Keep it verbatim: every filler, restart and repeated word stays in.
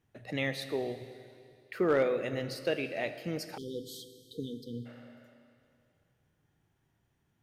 at Panare School, Truro, and then studied at King's College, Toowoomba.